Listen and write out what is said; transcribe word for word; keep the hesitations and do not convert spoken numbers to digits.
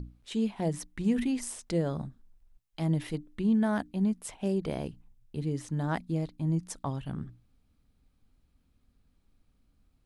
She has beauty still, and if it be not in its heyday, it is not yet in its autumn.